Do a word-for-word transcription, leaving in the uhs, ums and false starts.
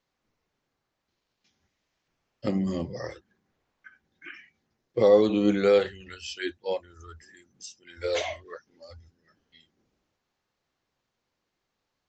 أما بعد فأعوذ بالله من الشيطان الرجيم بسم الله الرحمن الرحيم